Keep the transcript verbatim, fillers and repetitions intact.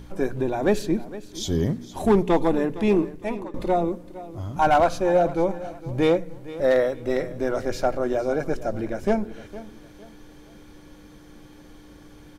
de la BESIF, sí, junto con el pin encontrado, ajá, a la base de datos de, eh, de, de los desarrolladores de esta aplicación.